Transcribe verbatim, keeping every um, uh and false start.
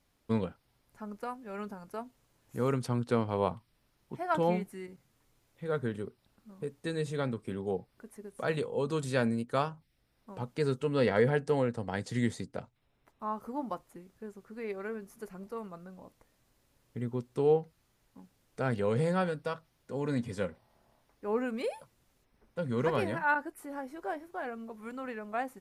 보는 거야. 장점? 여름 장점? 여름 장점 봐봐. 해가 보통 길지. 해가 길지. 어. 해 뜨는 시간도 길고 그치 그치. 빨리 어두워지지 않으니까 어. 밖에서 좀 더 야외 활동을 더 많이 즐길 수 있다. 아 그건 맞지. 그래서 그게 여름엔 진짜 장점은 맞는 것 같아. 그리고 또 딱 어. 여행하면 딱 떠오르는 계절. 여름이? 딱 여름 하긴, 아니야? 아 그치. 아, 휴가 휴가 이런 거 물놀이 이런 거 할 수